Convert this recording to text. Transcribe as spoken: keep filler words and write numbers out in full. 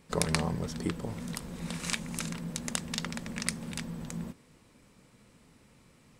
going on with people.